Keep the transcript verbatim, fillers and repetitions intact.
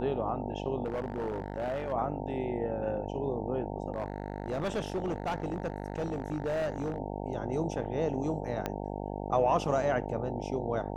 وعندي شغل برضه بتاعي وعندي آه، شغل الغيط بصراحة. يا باشا الشغل بتاعك اللي انت بتتكلم فيه ده يوم، يعني يوم شغال ويوم قاعد، او عشرة قاعد كمان مش يوم واحد.